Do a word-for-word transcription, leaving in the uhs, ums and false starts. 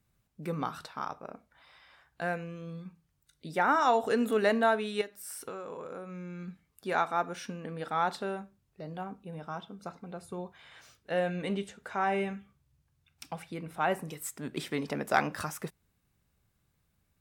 gemacht habe. Ähm, ja, auch in so Länder wie jetzt äh, ähm, die Arabischen Emirate, Länder, Emirate, sagt man das so, ähm, in die Türkei, auf jeden Fall sind jetzt, ich will nicht damit sagen, krass gefährlich.